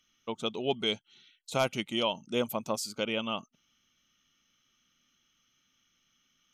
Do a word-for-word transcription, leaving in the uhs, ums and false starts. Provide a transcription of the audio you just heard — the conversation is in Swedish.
också att Åby, så här tycker jag, det är en fantastisk arena.